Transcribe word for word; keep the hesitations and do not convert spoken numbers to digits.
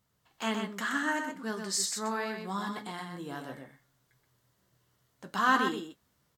and God will destroy one and the other. The body